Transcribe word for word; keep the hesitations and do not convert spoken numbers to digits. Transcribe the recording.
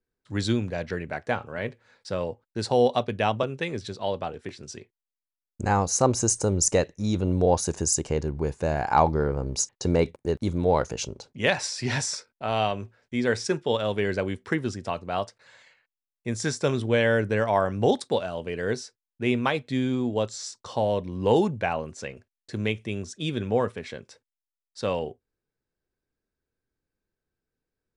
resume that journey back down, right? So this whole up and down button thing is just all about efficiency. Now, some systems get even more sophisticated with their algorithms to make it even more efficient. Yes, yes. Um, these are simple elevators that we've previously talked about. In systems where there are multiple elevators, they might do what's called load balancing to make things even more efficient. So